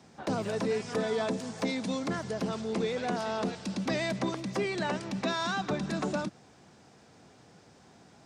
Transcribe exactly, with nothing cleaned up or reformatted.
අවදේශයන් තිබුණද හමු වෙලා මේ පුංචි ලංකාවට